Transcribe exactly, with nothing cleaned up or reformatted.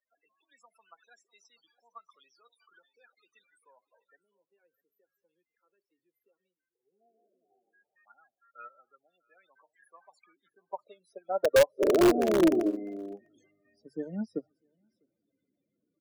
Et tous les enfants de ma classe essayaient de convaincre les autres que leur père était le plus fort. Ben moi, mon père, il fait faire son nœud de cravate les yeux fermés. Oh. Voilà. Euh, ben moi, mon père, il est encore plus fort parce qu'il peut me porter une seule main d'abord. Oh. Ça fait rien, ça.